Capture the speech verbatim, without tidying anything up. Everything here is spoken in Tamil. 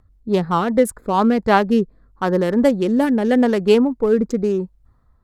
என் ஹார்ட் டிஸ்க் ஃபார்மேட் ஆகி அதுல இருந்த எல்லா நல்ல நல்ல கேமும் போயிடுச்சுடி.